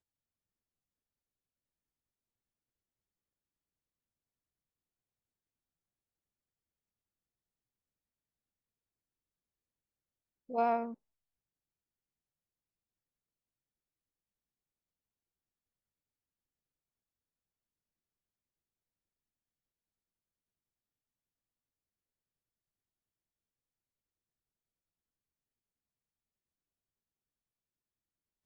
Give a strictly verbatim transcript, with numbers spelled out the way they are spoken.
واو.